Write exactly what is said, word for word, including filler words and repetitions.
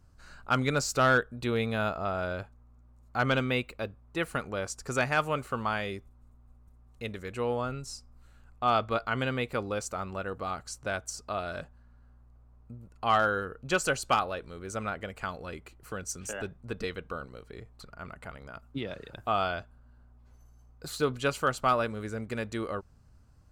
I'm going to start doing a, a I'm going to make a different list because I have one for my individual ones. Uh, but I'm going to make a list on Letterboxd that's uh, our just our spotlight movies. I'm not going to count, like, for instance, sure. the, the David Byrne movie. I'm not counting that. Yeah, yeah. Uh, so just for our spotlight movies, I'm going to do a